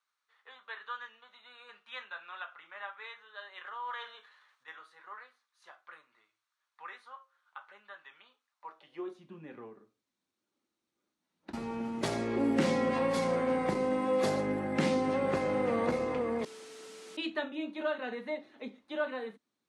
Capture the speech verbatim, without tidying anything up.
Perdonen, entiendan, ¿no? La primera vez, errores, de los errores se aprende. Por eso, aprendan de mí, porque yo he sido un error. Y también quiero agradecer, quiero agradecer